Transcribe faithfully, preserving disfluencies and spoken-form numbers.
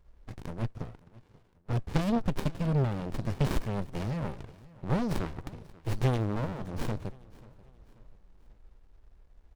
But paying particular mind to the history of the hour, wisdom is doing more than simply